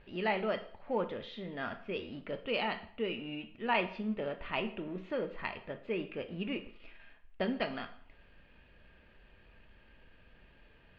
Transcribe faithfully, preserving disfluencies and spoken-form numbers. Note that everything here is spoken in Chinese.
依赖论，或者是呢这一个对岸对于赖清德台独色彩的这个疑虑等等呢。